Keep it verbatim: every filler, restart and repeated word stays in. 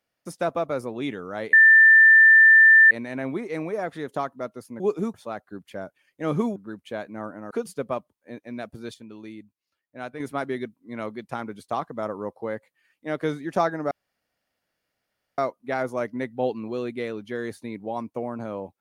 to step up as a leader, right? And and and we and we actually have talked about this in the who Slack group chat. You know, who group chat in our in our could step up in, in that position to lead. And I think this might be a good, you know, good time to just talk about it real quick. You know, because you're talking about, about guys like Nick Bolton, Willie Gay, L'Jarius Sneed, Juan Thornhill,